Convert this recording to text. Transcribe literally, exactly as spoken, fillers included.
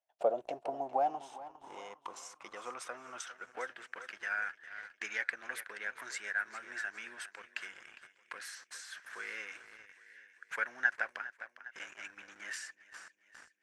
Fueron tiempos muy buenos, eh, pues que ya solo están en nuestros recuerdos, porque ya diría que no los podría considerar más mis amigos, porque pues fue, fueron una etapa en, en mi niñez.